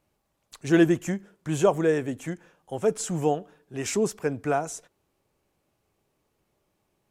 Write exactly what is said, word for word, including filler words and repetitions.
Je l'ai vécu, plusieurs vous l'avez vécu. En fait, souvent, les choses prennent place